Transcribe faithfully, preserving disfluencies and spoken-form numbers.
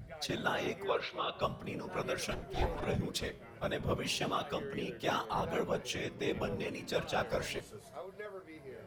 છેલ્લા એક વર્ષમાં કંપનીનું પ્રદર્શન કેવું રહ્યું છે અને ભવિષ્યમાં કંપની ક્યાં આગળ વધશે તે બંનેની ચર્ચા કરશે.